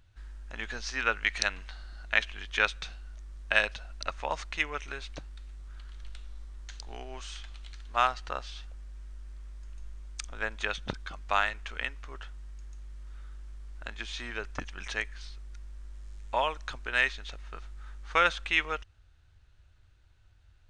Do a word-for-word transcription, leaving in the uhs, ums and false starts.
And you can see that we can actually just add a fourth keyword list, groß masters, and then just combine to input, and you see that it will take all combinations of the first keyword